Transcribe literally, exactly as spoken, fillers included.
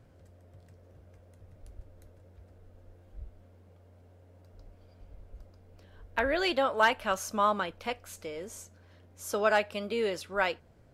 I really don't like how small my text is, so what I can do is write